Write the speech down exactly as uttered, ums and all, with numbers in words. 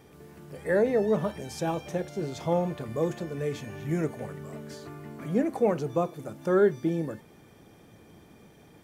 The area we're hunting in South Texas is home to most of the nation's unicorn bucks. A unicorn is a buck with a third beam or